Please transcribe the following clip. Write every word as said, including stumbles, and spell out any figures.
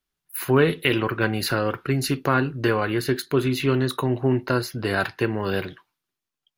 Fue el organizador principal de varias exposiciones conjuntas de arte moderno.